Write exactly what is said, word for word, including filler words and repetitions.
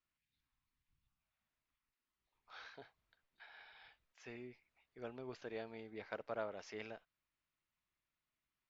Sí, igual me gustaría a mí viajar para Brasil.